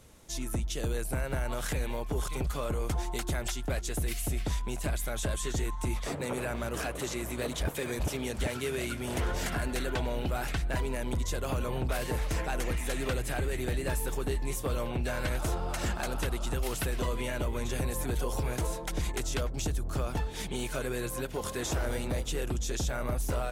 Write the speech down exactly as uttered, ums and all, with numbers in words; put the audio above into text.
چیزی که بزنن آخه ما پختیم کارو. یکم شیک بچه سکسی میترسم شبش جدی نمیرم من رو خط جیزی ولی کفه ونتلی میاد گنگ بیبی هندله با ما اونور نبینم میگی چرا حالمون بده قراقاتی زدی بالاتر بری ولی دست خودت نیست بالا موندنت الان ترکیده قرص داوی انا با اینجا هنسی به تخمت یه چیاب میشه تو کار میگی کار برزیل پختش همه اینا که رو چشم هم ساعت